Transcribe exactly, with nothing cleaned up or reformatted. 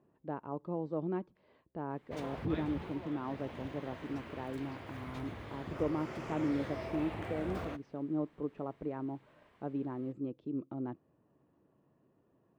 dá alkohol zohnať, tak e, Irán je v tomto naozaj konzervatívna krajina a ak domáci sami nezačnú tú tému, tak by som neodporúčala priamo v Iráne s niekým na